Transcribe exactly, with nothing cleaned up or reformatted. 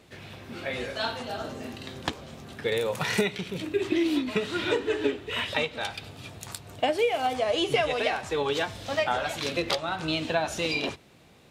¿Está pelado? Creo. Ahí está. Eso ya vaya. Y cebolla. Cebolla. A la siguiente toma mientras se...